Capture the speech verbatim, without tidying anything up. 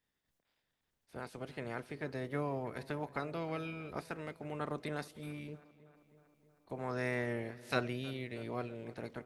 Suena súper genial, fíjate, yo estoy buscando igual hacerme como una rutina así, como de salir, e igual interactuar